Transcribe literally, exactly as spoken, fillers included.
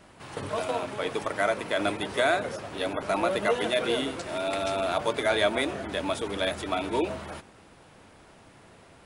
Itu perkara tiga enam tiga, yang pertama T K P-nya di uh, Apotek Al Yamin, tidak masuk wilayah Cimanggung.